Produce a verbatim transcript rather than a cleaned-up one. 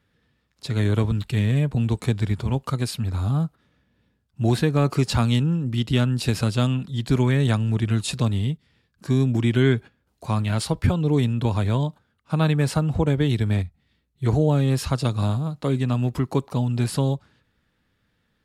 제가 여러분께 봉독해 드리도록 하겠습니다. 모세가 그 장인 미디안 제사장 이드로의 양무리를 치더니 그 무리를 광야 서편으로 인도하여 하나님의 산 호렙에 이르매 여호와의 사자가 떨기나무 불꽃 가운데서